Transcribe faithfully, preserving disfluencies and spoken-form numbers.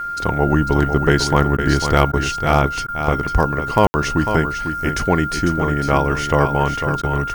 on what we believe the baseline would be established at by the Department of Commerce, we think a twenty-two million dollars STAR bond turns into